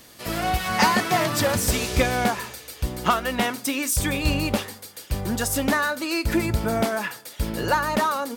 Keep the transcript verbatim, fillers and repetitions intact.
Adventure seeker on an empty street, just an alley creeper, light on